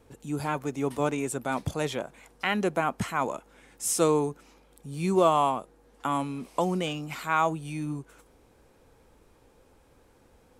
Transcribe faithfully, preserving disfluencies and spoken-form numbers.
you have with your body is about pleasure and about power. So you are um, owning how you